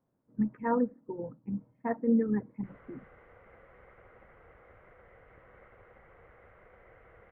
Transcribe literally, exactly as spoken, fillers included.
McCallie School in Chattanooga, Tennessee.